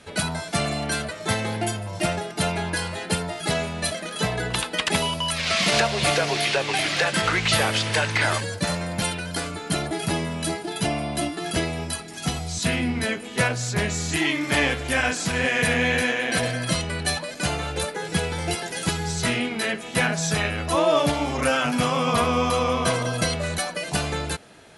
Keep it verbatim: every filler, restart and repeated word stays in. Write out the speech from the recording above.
w w w dot greek shops dot com. Συννεφιάσε, συννεφιάσε, συννεφιάσε ο ουρανός.